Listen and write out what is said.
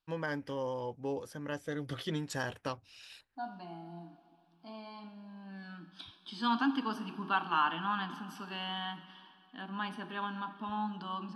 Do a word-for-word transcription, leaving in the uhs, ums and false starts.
Momento, boh, sembra essere un pochino incerta. Va bene. Ehm, ci sono tante cose di cui parlare, no? Nel senso che ormai se apriamo il mappamondo, mi